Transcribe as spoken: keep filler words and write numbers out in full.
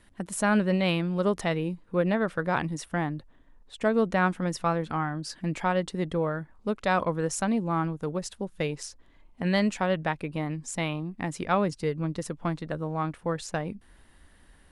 At the sound of the name, little Teddy, who had never forgotten his friend, struggled down from his father's arms and trotted to the door, looked out over the sunny lawn with a wistful face, and then trotted back again, saying, as he always did when disappointed at the longed-for sight,